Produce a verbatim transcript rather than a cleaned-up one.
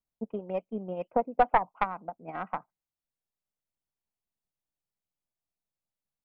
กี่เมตรกี่เมตรเพื่อที่จะสอบผ่านแบบเนี้ยค่ะ